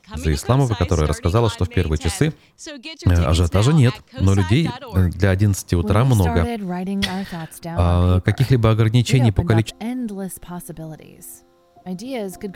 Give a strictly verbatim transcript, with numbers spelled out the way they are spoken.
за Исламова, которая рассказала, что в первые часы ажиотажа нет, но людей для одиннадцати утра много. А каких-либо ограничений по количеству